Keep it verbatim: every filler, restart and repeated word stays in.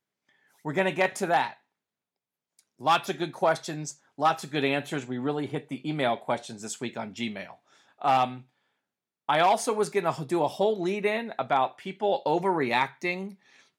We're going to get to that. Lots of good questions, lots of good answers. We really hit the email questions this week on Gmail. Um, I also was going to do a whole lead-in about people overreacting